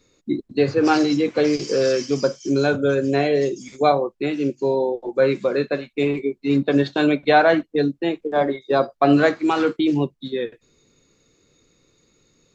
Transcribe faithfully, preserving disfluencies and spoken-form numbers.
जैसे मान लीजिए कई अ, जो बच्चे मतलब नए युवा होते हैं जिनको भाई बड़े तरीके हैं, क्योंकि इंटरनेशनल में ग्यारह ही खेलते हैं खिलाड़ी या पंद्रह की मान लो टीम होती है।